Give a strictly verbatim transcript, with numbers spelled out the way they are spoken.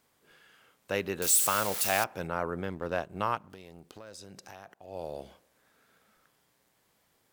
They did a spinal tap, and I remember that not being pleasant at all.